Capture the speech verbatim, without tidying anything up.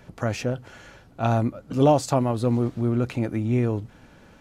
pressure. Um, the last time I was on, we, we were looking at the yield.